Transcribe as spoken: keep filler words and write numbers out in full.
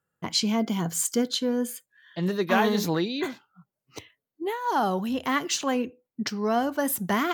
She had to have stitches. And did the guy and, just leave? No, he actually drove us back